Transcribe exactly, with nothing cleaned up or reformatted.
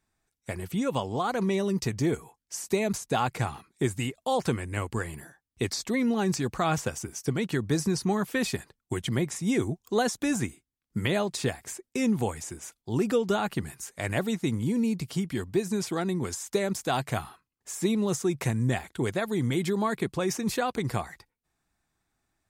And if you have a lot of mailing to do, Stamps dot com is the ultimate no-brainer. It streamlines your processes to make your business more efficient, which makes you less busy. Mail checks, invoices, legal documents, and everything you need to keep your business running with Stamps dot com. Seamlessly connect with every major marketplace and shopping cart.